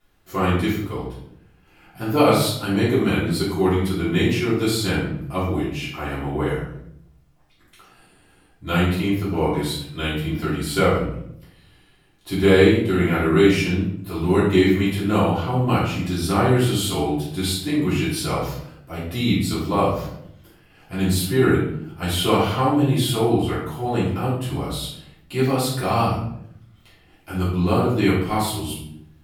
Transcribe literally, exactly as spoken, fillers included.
find difficult, and thus I make amends according to the nature of the sin of which I am aware. nineteenth of August, nineteen thirty-seven. Today, during adoration, the Lord gave me to know how much He desires a soul to distinguish itself by deeds of love. And in spirit, I saw how many souls are calling out to us, "Give us God." And the blood of the apostles